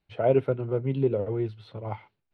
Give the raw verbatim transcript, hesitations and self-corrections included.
مش عارف، انا بميل للعويس بصراحة.